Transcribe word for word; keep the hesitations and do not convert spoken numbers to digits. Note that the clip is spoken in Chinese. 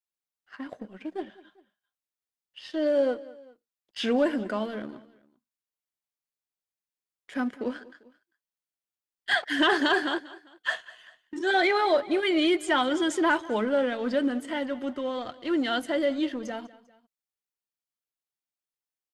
还活着的人是职位很高的人吗？川普。你知道，因为我因为你一讲的是现在还活着的人，我觉得能猜就不多了，因为你要猜一些艺术家。